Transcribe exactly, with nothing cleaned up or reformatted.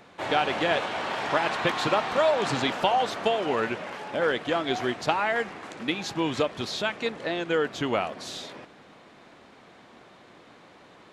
Got to get. Kratz picks it up, throws as he falls forward. Eric Young is retired. Nice moves up to second, and there are two outs.